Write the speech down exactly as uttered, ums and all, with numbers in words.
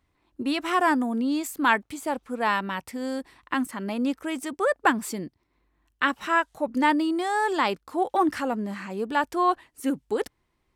बे भारा न'नि स्मार्ट फिचारफोरा माथो आं सान्नायनिख्रुइ जोबोद बांसिन! आफा खबनानैनो लाइटखौ अन खालामनो हायोब्लाथ' जोबोद।